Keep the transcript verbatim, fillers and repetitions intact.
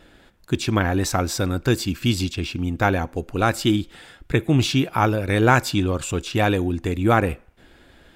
cât și mai ales al sănătății fizice și mentale a populației, precum și al relațiilor sociale ulterioare.